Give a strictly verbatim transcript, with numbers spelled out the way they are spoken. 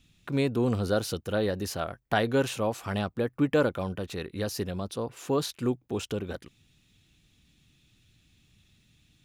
एक मे दोन हजार सतरा ह्या दिसा टायगर श्रॉफ हाणें आपल्या ट्विटर अकावंटाचेर ह्या सिनेमाचो फर्स्ट लूक पोस्टर घातलो.